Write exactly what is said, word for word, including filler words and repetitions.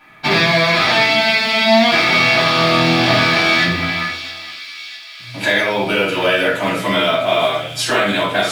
Okay, I got a little bit of delay there coming from a uh, Strymon El Paso.